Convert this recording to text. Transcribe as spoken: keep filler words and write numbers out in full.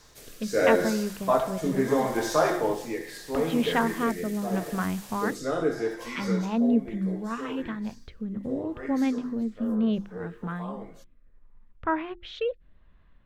says, but to his own disciples, he explained but you shall have the loan of my heart, so and then you can ride on it to an old woman who is a neighbor of mine. Perhaps she